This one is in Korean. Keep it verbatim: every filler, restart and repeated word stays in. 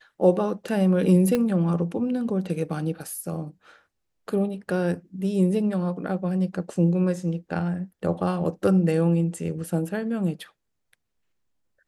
어바웃 타임을 인생 영화로 뽑는 걸 되게 많이 봤어. 그러니까 네 인생 영화라고 하니까 궁금해지니까 너가 어떤 내용인지 우선 설명해 줘.